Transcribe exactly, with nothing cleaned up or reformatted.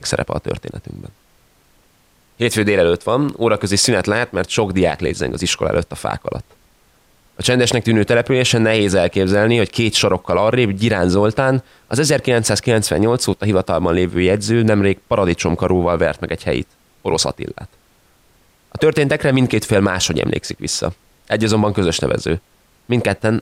szerepel a történetünkben. Hétfő délelőtt van, óraközi szünet lehet, mert sok diák lézeng az iskola előtt a fák alatt. A csendesnek tűnő településen nehéz elképzelni, hogy két sorokkal arrébb Gyirán Zoltán, az ezerkilencszázkilencvennyolc óta hivatalban lévő jegyző nemrég paradicsomkaróval vert meg egy helyit, Orosz Attillát. A történtekre mindkét fél máshogy emlékszik vissza. Egy azonban közös nevező. Mindketten